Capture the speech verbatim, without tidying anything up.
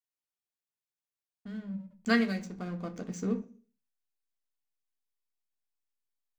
うん。何が一番良かったです？